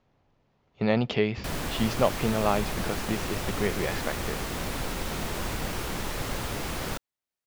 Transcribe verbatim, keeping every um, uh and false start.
In any case, she is not penalized because this is the grade we expected.